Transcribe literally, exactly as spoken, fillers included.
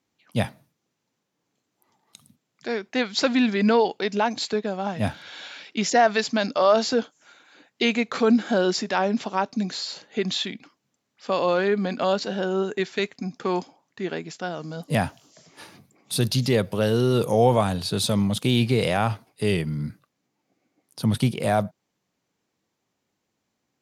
Ja. Det, det, så ville vi nå et langt stykke af vejen. Ja. Især hvis man også ikke kun havde sit egen forretningshensyn for øje, men også havde effekten på de registrerede med. Ja, så de der brede overvejelser, som måske ikke er, øhm, som måske ikke er